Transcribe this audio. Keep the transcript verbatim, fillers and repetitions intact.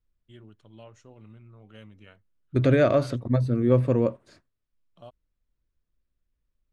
كتير ويطلعوا شغل منه جامد يعني. بطريقة أسرع مثلا ويوفر وقت. اه